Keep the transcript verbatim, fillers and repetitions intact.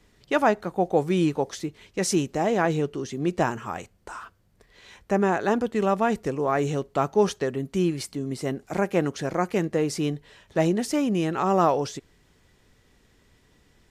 ja vaikka koko viikoksi, ja siitä ei aiheutuisi mitään haittaa. Tämä lämpötilavaihtelu aiheuttaa kosteuden tiivistymisen rakennuksen rakenteisiin, lähinnä seinien alaosiin.